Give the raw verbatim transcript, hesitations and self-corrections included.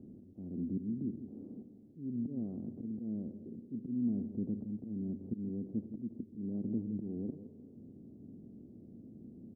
ар би эн би. И да, когда ты понимаешь, что эта компания оценивается в тридцать миллиардов долларов,